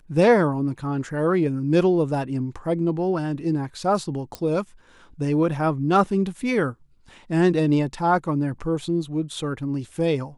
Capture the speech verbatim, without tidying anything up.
There, on the contrary, in the middle of that impregnable and inaccessible cliff, they would have nothing to fear, and any attack on their persons would certainly fail.